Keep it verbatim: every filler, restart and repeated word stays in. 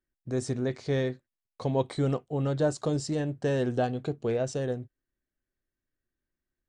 decirle que como que uno, uno ya es consciente del daño que puede hacer.